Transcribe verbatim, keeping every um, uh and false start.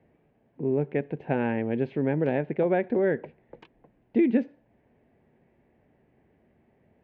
Look at the time. I just remembered I have to go back to work. Dude, just...